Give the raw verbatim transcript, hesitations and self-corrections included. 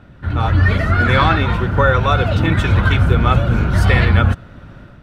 Uh, and the awnings require a lot of tension to keep them up and standing up.